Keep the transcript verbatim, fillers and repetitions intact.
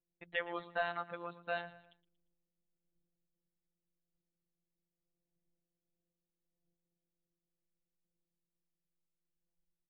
Si te gusta, no te gusta.